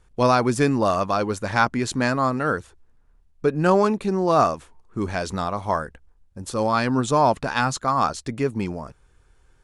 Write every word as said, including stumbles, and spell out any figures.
While I was in love, I was the happiest man on earth. But no one can love who has not a heart, and so I am resolved to ask Oz to give me one.